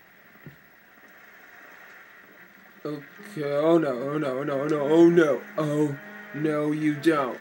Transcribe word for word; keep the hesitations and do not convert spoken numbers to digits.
Okay, oh no, oh no, oh no, oh no, oh no, oh no, you don't.